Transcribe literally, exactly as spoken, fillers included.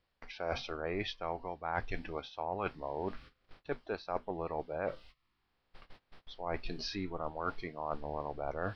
Access erased, I'll go back into a solid mode. Tip this up a little bit so I can see what I'm working on a little better.